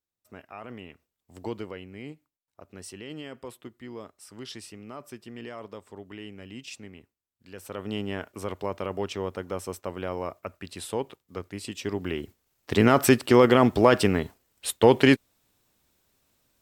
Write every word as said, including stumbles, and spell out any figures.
армии в годы войны от населения поступило свыше семнадцати миллиардов рублей наличными. Для сравнения, зарплата рабочего тогда составляла от пятисот до тысячи рублей. тринадцать килограмм платины, сто тридцать